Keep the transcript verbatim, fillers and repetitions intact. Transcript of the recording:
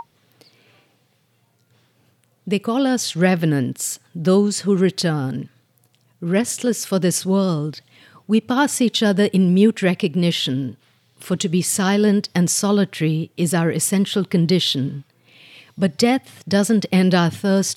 They call us revenants, those who return. Restless for this world, we pass each other in mute recognition, for to be silent and solitary is our essential condition. But death doesn't end our thirst